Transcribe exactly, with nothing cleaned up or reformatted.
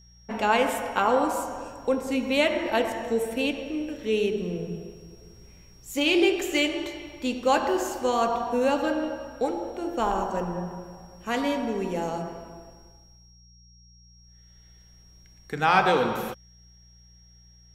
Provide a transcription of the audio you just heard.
Geist aus, und sie werden als Propheten reden. Selig sind, die Gottes Wort hören und bewahren. Halleluja. Gnade und